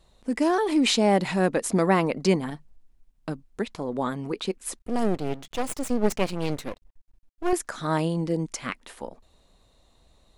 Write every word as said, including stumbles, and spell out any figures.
The girl who shared Herbert's meringue at dinner, a brittle one which exploded just as he was getting into it, was kind and tactful.